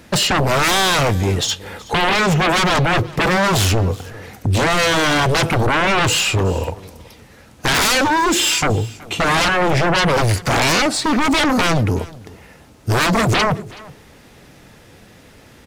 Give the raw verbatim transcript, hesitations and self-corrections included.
Naves, com o ex-governador preso de Mato Grosso. É isso que é o jornalismo. Está se revelando. Nada a ver.